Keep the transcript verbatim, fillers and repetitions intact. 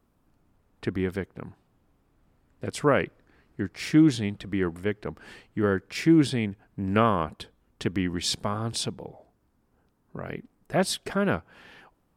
to be a victim. That's right. You're choosing to be a victim. You are choosing not to be responsible, right? That's kind of